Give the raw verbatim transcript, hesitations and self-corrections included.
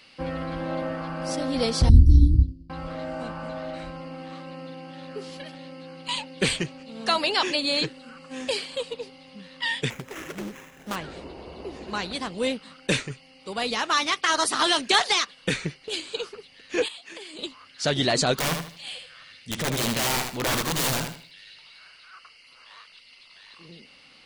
是迄个小con miễn ngọc này gì? Mày Mày với thằng Nguyên, tụi bay giả ma nhát tao, tao sợ gần chết nè. Sao dì lại sợ con? Dì không nhìn ra bộ đồ này của dì hả?